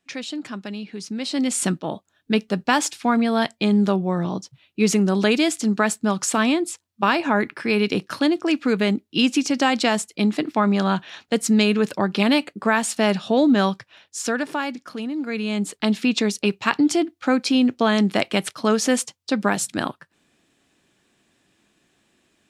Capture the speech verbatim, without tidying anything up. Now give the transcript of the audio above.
nutrition company whose mission is simple: make the best formula in the world. Using the latest in breast milk science, ByHeart created a clinically proven, easy-to-digest infant formula that's made with organic, grass-fed whole milk, certified clean ingredients, and features a patented protein blend that gets closest to breast milk.